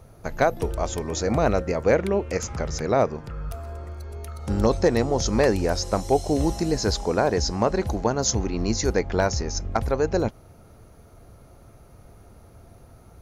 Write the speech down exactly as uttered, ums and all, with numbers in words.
a Kato a solo semanas de haberlo excarcelado. No tenemos medias, tampoco útiles escolares, madre cubana sobre inicio de clases, a través de la